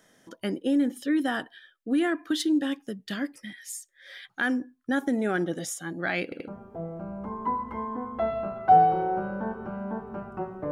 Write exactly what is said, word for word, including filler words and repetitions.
And in and through that, we are pushing back the darkness. And nothing new under the sun, right?